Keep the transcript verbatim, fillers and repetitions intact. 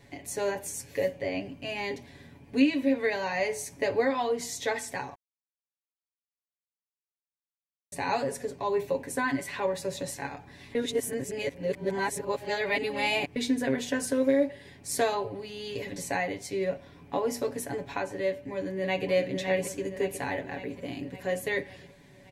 And so that's a good thing. And we've realized that we're always stressed out. Out is because all we focus on is how we're so stressed out. Patients that we're stressed over. So we have decided to always focus on the positive more than the negative and try to see the good side of everything, because there